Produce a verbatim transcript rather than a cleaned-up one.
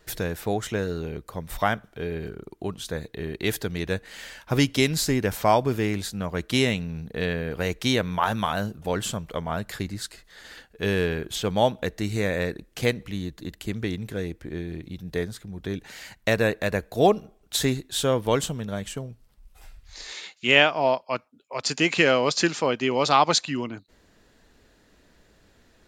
Efter forslaget kom frem øh, onsdag øh, eftermiddag, har vi igen set, at fagbevægelsen og regeringen øh, reagerer meget, meget voldsomt og meget kritisk. Øh, som om, at det her er, kan blive et, et kæmpe indgreb øh, i den danske model. Er der, er der grund til så voldsom en reaktion? Ja, og, og, og til det kan jeg også tilføje, det er jo også arbejdsgiverne,